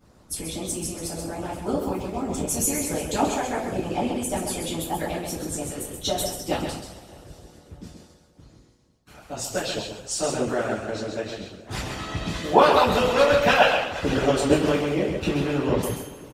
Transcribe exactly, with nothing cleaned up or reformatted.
Restrictions using your subscribe knife will void your warranty. So seriously, don't try replicating any of these demonstrations under any circumstances. Just don't. A special Southern Browning presentation. Welcome to Flippin' Cut! With your host, Nick Blakely here, King of the Road.